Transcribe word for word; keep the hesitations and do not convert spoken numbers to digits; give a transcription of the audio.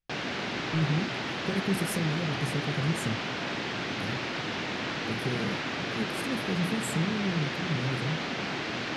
Uhum. Toda construção nova, a pessoa coloca vinte e cinco, né? Porque, porque os transportes de inflação e tudo mais, né?